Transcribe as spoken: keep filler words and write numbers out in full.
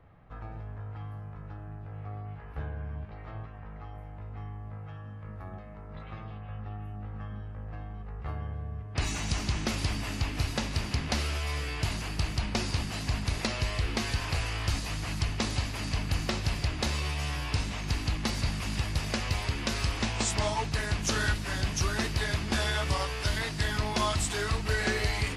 Smoking, tripping, drinking, never thinking what's to be.